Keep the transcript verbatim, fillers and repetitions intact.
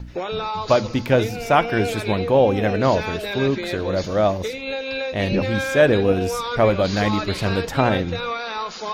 But because soccer is just one goal, you never know if there's flukes or whatever else. And he said it was probably about ninety percent of the time